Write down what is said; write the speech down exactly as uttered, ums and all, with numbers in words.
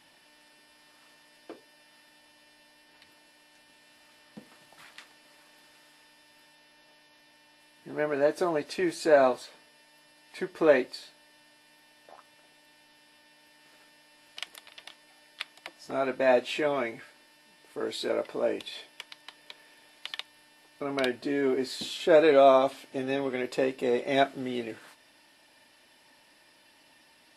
Remember, that's only two cells, two plates. It's not a bad showing for a set of plates. What I'm going to do is shut it off, and then we're going to take a amp meter.